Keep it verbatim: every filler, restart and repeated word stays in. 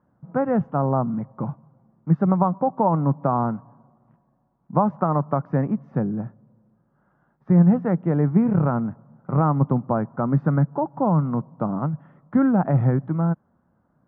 pedestal-lammikko, missä me vaan kokoonnutaan vastaanottaakseen itselle. Siihen Hesekielin virran Raamatun paikkaan, missä me kokoonnutaan kyllä eheytymään